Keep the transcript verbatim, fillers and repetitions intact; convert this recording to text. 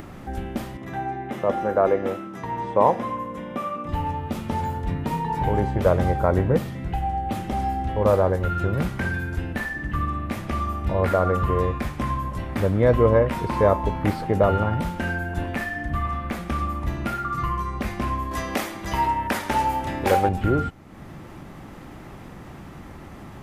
साथ में डालेंगे सौंफ, थोड़ी सी डालेंगे काली मिर्च, थोड़ा डालेंगे क्यूमिन और डालेंगे धनिया जो है इसे आपको पीस के डालना है। Lemon juice,